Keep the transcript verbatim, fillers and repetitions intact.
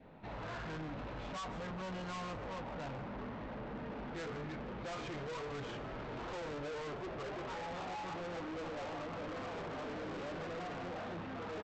and stop me running on the foot thing. Yeah, but you, that's your wireless cold water.